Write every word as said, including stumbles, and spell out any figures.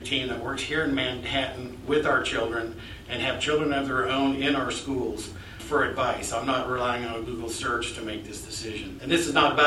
team that works here in Manhattan with our children and have children of their own in our schools for advice. I'm not relying on a Google search to make this decision. And this is not about